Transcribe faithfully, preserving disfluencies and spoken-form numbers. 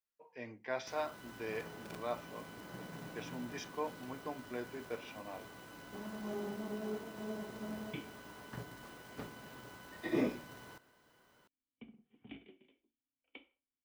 en casa de Razor, que es un disco muy completo y personal.